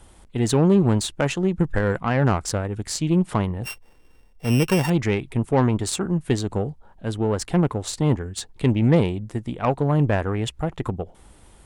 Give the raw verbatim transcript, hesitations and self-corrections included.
It is only when specially prepared iron oxide of exceeding fineness and nickel hydrate conforming to certain physical as well as chemical standards can be made that the alkaline battery is practicable.